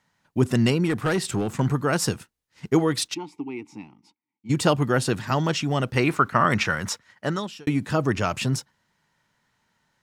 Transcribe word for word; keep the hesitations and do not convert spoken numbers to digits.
with the Name Your Price tool from Progressive. It works just the way it sounds. You tell Progressive how much you want to pay for car insurance, and they'll show you coverage options